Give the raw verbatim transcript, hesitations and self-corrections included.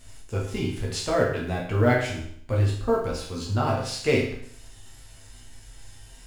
The thief had started in that direction, but his purpose was not escape.